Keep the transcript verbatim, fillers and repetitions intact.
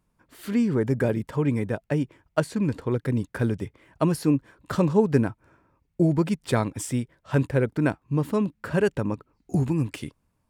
ꯐ꯭ꯔꯤꯋꯦꯗ ꯒꯥꯔꯤ ꯊꯧꯔꯤꯉꯩꯗ ꯑꯩ ꯑꯁꯨꯝꯅ ꯊꯣꯛꯂꯛꯀꯅꯤ ꯈꯜꯂꯨꯗꯦ ꯑꯃꯁꯨꯡ ꯈꯪꯍꯧꯗꯅ ꯎꯕꯒꯤ ꯆꯥꯡ ꯑꯁꯤ ꯍꯟꯊꯔꯛꯇꯨꯅ ꯃꯐꯝ ꯈꯔꯇꯃꯛ ꯎꯕ ꯉꯝꯈꯤ꯫